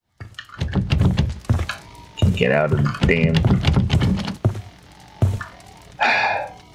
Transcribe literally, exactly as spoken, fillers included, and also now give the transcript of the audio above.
Get out of the damn...